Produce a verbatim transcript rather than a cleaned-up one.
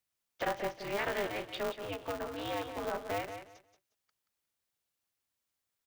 Tras estudiar Derecho y Economía en Budapest,